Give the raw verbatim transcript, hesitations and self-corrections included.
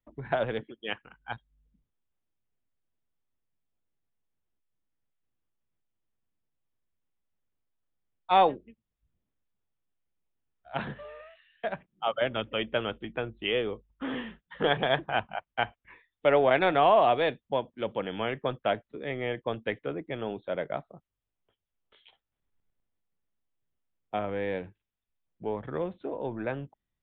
Madre mía. Au. A ver, no estoy tan, no estoy tan ciego. Pero bueno, no, a ver, po- lo ponemos en el contacto, en el contexto de que no usara gafas. A ver, ¿borroso o blanco?